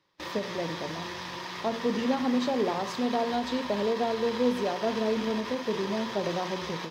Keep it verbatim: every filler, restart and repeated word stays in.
फिर ब्लेंड करना। और पुदीना हमेशा लास्ट में डालना चाहिए, पहले डाल दोगे ज़्यादा ग्राइंड होने पे पुदीना कड़वाहट देगा।